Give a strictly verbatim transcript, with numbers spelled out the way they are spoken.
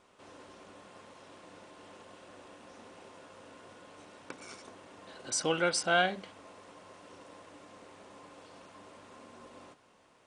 The shoulder side,